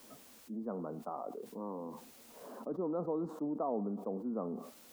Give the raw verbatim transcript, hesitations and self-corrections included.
影响蛮大的。嗯，而且我们那时候是输到我们董事长